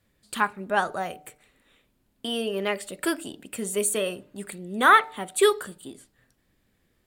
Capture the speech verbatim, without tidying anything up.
talking about, like, eating an extra cookie, because they say you cannot have two cookies.